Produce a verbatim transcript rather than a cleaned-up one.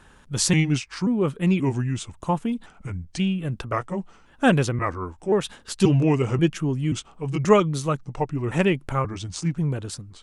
The same is true of any overuse of coffee and tea and tobacco, and as a matter of course, still more the habitual use of the drugs like the popular headache powders and sleeping medicines.